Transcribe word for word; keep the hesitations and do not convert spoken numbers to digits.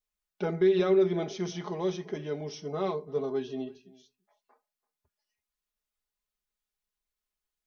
També hi ha una dimensió psicològica i emocional de la vaginitis.